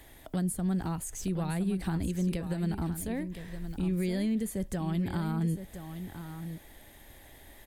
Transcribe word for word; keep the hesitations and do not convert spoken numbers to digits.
when someone asks you when why you can't even you give them an answer, them an you answer. really need to sit down, really and, sit down and